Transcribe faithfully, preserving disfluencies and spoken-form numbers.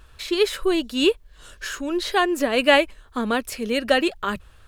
শেষ হয়ে গিয়ে শুনশান জায়গায় আমার ছেলের গাড়ি আটকে